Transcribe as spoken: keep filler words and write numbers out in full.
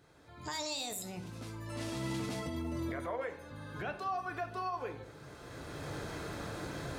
Полезли. Готовы? Готовы, готовы!